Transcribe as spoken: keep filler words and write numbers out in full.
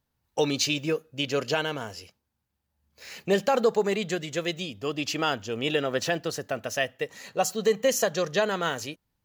Omicidio di Giorgiana Masi. Nel tardo pomeriggio di giovedì dodici maggio millenovecentosettantasette, la studentessa Giorgiana Masi,